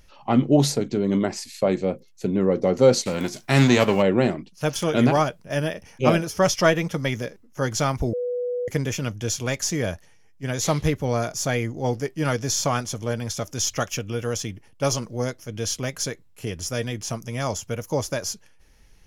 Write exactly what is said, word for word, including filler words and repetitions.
I'm also doing a massive favour for neurodiverse learners and the other way around. That's absolutely and that, right. And it, yeah. I mean, it's frustrating to me that, for example, the condition of dyslexia, you know, some people uh, say, well, the, you know, this science of learning stuff, this structured literacy doesn't work for dyslexic kids. They need something else. But of course, that's